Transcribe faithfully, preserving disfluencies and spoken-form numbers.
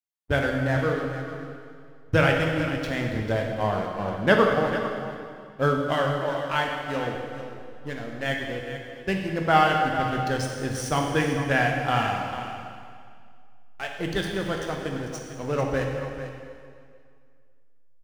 that are never, that I think need to change and that are, are never going, or, or, or I feel, you know, negative thinking about it because it just is something that, uh, I, it just feels like something that's a little bit